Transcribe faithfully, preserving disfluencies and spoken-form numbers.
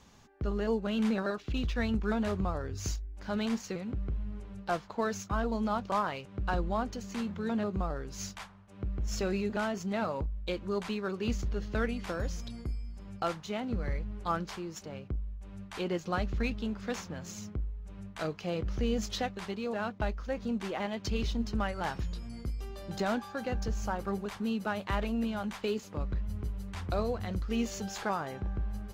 The Lil Wayne mirror featuring Bruno Mars, coming soon? Of course, I will not lie, I want to see Bruno Mars. So you guys know, it will be released the thirty-first of January, on Tuesday. It is like freaking Christmas. Okay, please check the video out by clicking the annotation to my left. Don't forget to cyber with me by adding me on Facebook. Oh, and please subscribe.